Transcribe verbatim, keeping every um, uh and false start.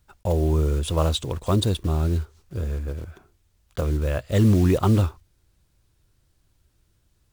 Og øh, så var der et stort grøntsagsmarked. Øh, der ville være alle mulige andre